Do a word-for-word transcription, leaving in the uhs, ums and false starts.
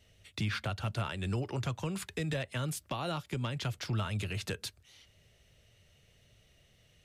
Die Stadt hatte eine Notunterkunft in der Ernst-Barlach-Gemeinschaftsschule eingerichtet.